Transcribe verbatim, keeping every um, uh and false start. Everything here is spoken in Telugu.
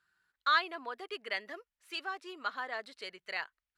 ఆయన మొదటి గ్రంథం శివాజీ మహారాజు చరిత్ర.